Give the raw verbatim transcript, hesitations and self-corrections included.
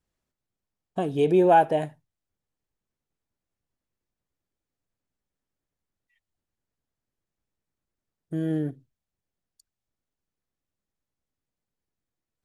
हाँ, ये भी बात है। हम्म।